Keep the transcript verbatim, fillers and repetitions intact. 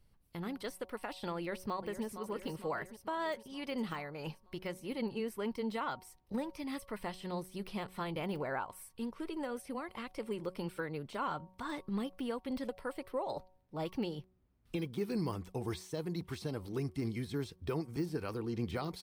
And I'm just the professional your small business was looking for. But you didn't hire me because you didn't use LinkedIn Jobs. LinkedIn has professionals you can't find anywhere else, including those who aren't actively looking for a new job, but might be open to the perfect role, like me. In a given month, over seventy percent of LinkedIn users don't visit other leading job